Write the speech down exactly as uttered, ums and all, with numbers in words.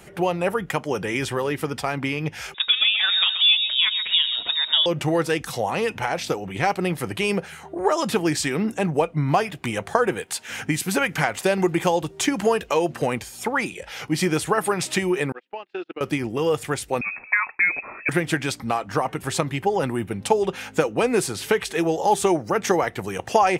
one every couple of days, really, for the time being. Towards a client patch that will be happening for the game relatively soon, and what might be a part of it. The specific patch then would be called two point oh point three. We see this reference to in responses about the Lilith Resplendent, which makes her just not drop it for some people, and we've been told that when this is fixed, it will also retroactively apply